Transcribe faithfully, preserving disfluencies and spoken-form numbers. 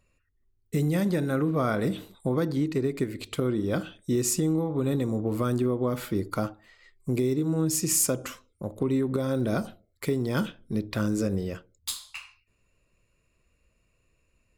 Ennyanja Nalubaale oba giyite Lake Victoria y'esinga obunene mu buvanjuba bwa Afrika ng'eri mu nsi ssatu okuli Uganda, Kenya ne Tanzania.